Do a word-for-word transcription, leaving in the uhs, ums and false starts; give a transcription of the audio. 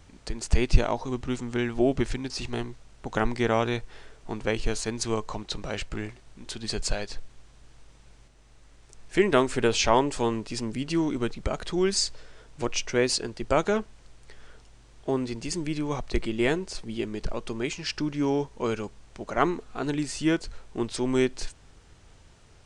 den State hier auch überprüfen will, wo befindet sich mein Programm gerade und welcher Sensor kommt zum Beispiel zu dieser Zeit. Vielen Dank für das Schauen von diesem Video über Debug-Tools, Watch, Trace und Debugger. Und in diesem Video habt ihr gelernt, wie ihr mit Automation Studio euer Programm analysiert und somit